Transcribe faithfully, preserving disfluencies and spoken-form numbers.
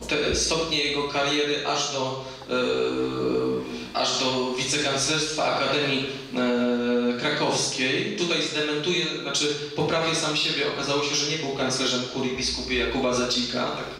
te stopnie jego kariery aż do, aż do wicekanclerstwa Akademii Krakowskiej. Tutaj zdementuje, znaczy poprawię sam siebie, okazało się, że nie był kanclerzem kurii biskupie Jakuba Zadzika. Tak